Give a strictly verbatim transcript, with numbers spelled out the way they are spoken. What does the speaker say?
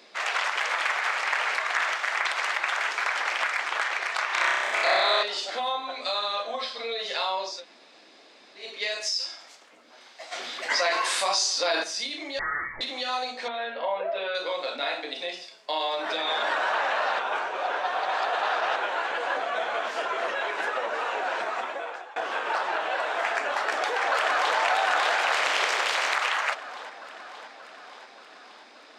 Äh, ich komme äh, ursprünglich aus, lebe jetzt seit fast seit sieben, Jahr, sieben Jahren in Köln und, äh, und nein, bin ich nicht. Und äh,